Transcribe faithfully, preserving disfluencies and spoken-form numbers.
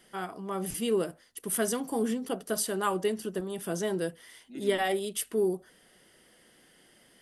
uma, uma vila, tipo, fazer um conjunto habitacional dentro da minha fazenda. E Uhum. aí, tipo,